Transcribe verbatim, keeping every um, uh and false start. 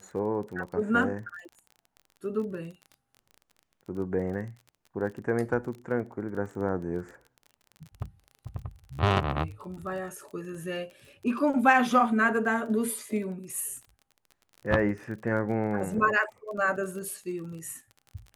Só tomar Tudo na café. paz. Tudo bem. Tudo bem, né? Por aqui também tá tudo tranquilo, graças a Deus. E como vai as coisas é. E como vai a jornada da- dos filmes? E aí, você tem As algum. maratonadas dos filmes.